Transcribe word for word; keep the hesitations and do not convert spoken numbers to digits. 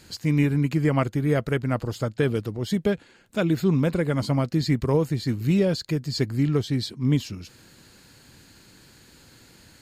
στην ειρηνική διαμαρτυρία πρέπει να προστατεύεται, όπως είπε, θα ληφθούν μέτρα για να σταματήσει η προώθηση βίας και της εκδήλωσης μίσους.